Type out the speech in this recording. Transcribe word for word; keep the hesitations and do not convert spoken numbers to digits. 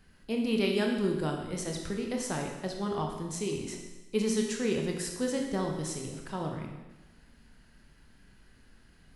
Indeed, a young blue gum is as pretty a sight as one often sees. It is a tree of exquisite delicacy of coloring.